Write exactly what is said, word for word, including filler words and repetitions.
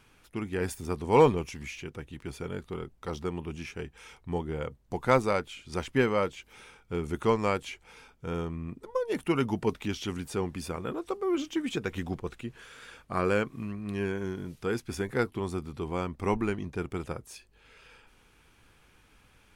z których ja jestem zadowolony oczywiście, takich piosenek, które każdemu do dzisiaj mogę pokazać, zaśpiewać, wykonać. No niektóre głupotki jeszcze w liceum pisane, no to były rzeczywiście takie głupotki, ale to jest piosenka, którą zatytułowałem Problem interpretacji.